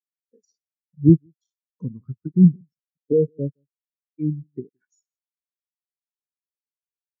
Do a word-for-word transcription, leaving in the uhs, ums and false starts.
Bits con hojas pequeñas, opuestas, enteras.